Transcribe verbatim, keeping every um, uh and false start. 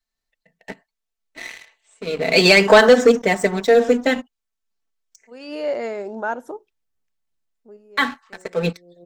Sí, la- ¿y ahí cuándo fuiste? ¿Hace mucho que fuiste? Fui en marzo, fui Ah, hace este, poquito.